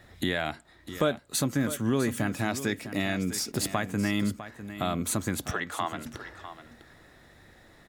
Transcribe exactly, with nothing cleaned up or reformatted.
Yeah. Yeah. But something that's really something fantastic, that's really fantastic and, and despite the name, despite the name um, something that's pretty um, common. Pretty common.